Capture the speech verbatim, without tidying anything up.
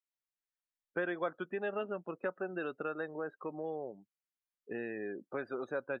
Pero igual tú tienes razón, porque aprender otra lengua es como, eh, pues, o sea, te